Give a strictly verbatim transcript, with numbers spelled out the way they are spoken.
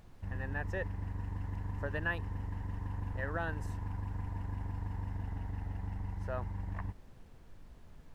And then that's it for the night. It runs. So